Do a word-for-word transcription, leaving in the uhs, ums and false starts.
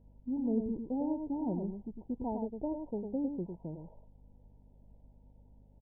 You may be ill again if you keep out of bed so late as this.